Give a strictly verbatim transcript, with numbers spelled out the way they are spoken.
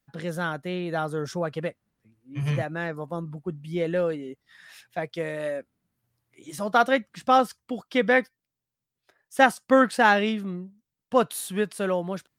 présenter dans un show à Québec. Évidemment, mm-hmm. ils vont vendre beaucoup de billets là. Et... Fait que ils sont en train de, je pense, pour Québec, ça se peut que ça arrive pas tout de suite, selon moi. Je